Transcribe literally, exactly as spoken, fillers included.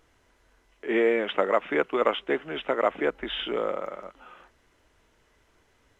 ε, στα γραφεία του Ερασιτέχνη, στα γραφεία της, ε,